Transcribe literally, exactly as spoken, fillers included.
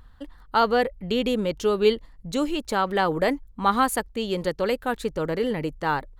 அவர் DD மெட்ரோவில் Juhi சாவ்லாவுடன் மகாசக்தி என்ற தொலைக்காட்சி தொடரில் நடித்தார்.